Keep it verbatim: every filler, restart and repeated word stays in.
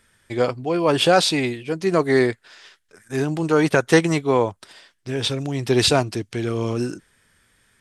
Diga, vuelvo al jazz y yo entiendo que desde un punto de vista técnico debe ser muy interesante, pero l-